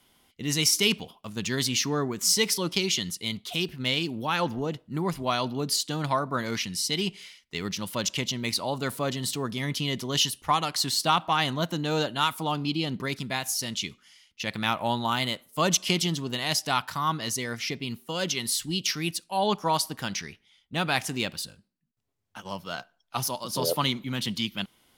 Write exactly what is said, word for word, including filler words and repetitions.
It is a staple of the Jersey Shore with six locations in Cape May, Wildwood, North Wildwood, Stone Harbor, and Ocean City. The Original Fudge Kitchen makes all of their fudge in-store guaranteed a delicious product, so stop by and let them know that Not For Long Media and Breaking Bats sent you. Check them out online at fudge kitchens with an S dot com as they are shipping fudge and sweet treats all across the country. Now back to the episode. I love that. Also, it's also funny you mentioned Diekman.